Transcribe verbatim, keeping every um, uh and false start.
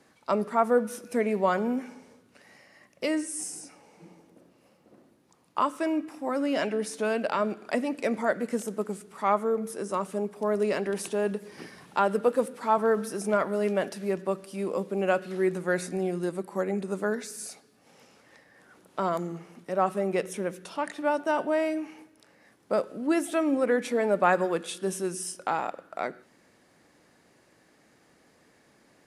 Um, Proverbs thirty-one is often poorly understood. Um, I think in part because the book of Proverbs is often poorly understood. Uh, the book of Proverbs is not really meant to be a book you open it up, you read the verse, and you live according to the verse. Um, it often gets sort of talked about that way. But wisdom literature in the Bible, which this is uh, a